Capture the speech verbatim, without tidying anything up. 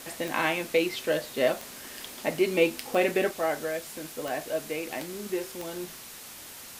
An eye and face stress gel. I did make quite a bit of progress since the last update. I knew this one